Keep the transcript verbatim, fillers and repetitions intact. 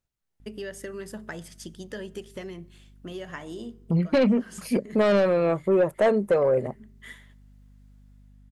que iba a ser uno de esos países chiquitos, viste, que están en medios ahí, escondidos. No, no, no, no, fui bastante buena.